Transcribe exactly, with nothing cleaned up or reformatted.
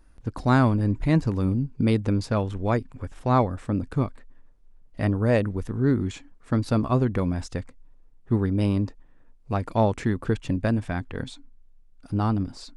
The clown and Pantaloon made themselves white with flour from the cook, and red with rouge from some other domestic, who remained, like all true Christian benefactors, anonymous.